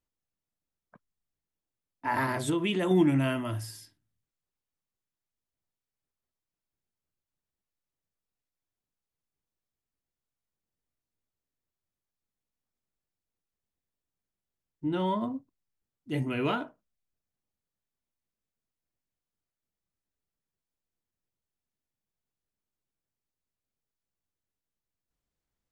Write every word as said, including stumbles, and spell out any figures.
Ah, yo vi la uno nada más. No, ¿es nueva?